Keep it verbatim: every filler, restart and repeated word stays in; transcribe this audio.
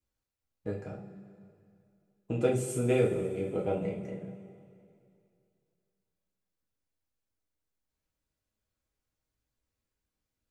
なんか、本当に進んでるのかよくわかんないみたいな。